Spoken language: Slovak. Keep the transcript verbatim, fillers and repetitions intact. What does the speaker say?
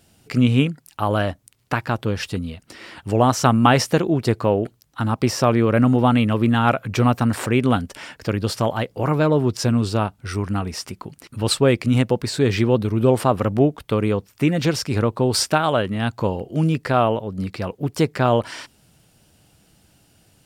knihy, ale takáto ešte nie. Volá sa Majster útekov a napísal ju renomovaný novinár Jonathan Freedland, ktorý dostal aj Orwellovú cenu za žurnalistiku. Vo svojej knihe popisuje život Rudolfa Vrbu, ktorý od tínedžerských rokov stále nejako unikal, odnikiaľ utekal.